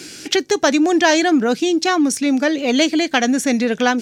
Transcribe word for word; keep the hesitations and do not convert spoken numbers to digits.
லட்சத்து பதிமூன்றாயிரம் ரோஹிஞ்சா முஸ்லிம்கள் எல்லைகளை கடந்து சென்றிருக்கலாம்